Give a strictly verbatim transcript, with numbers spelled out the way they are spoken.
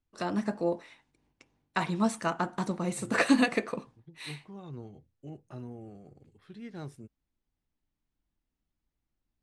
か、なんかこう、ありますか？あ、アドバイスとか、なんかこう。ぼ僕はあの、お、あの、フリーランス